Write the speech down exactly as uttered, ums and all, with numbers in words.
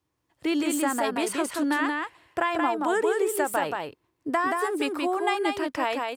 Release जानाय बे सावथुना प्राइमआवबो रिलिज जाबाय। दा जों बेखौ नायनो थाखाय